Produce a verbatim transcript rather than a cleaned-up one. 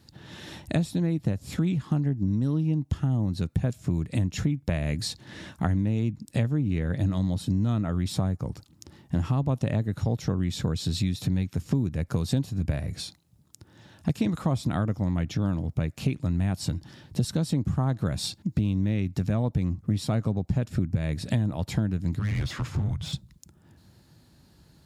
Estimate that three hundred million pounds of pet food and treat bags are made every year, and almost none are recycled. And how about the agricultural resources used to make the food that goes into the bags? I came across an article in my journal by Caitlin Matson discussing progress being made developing recyclable pet food bags and alternative ingredients for foods.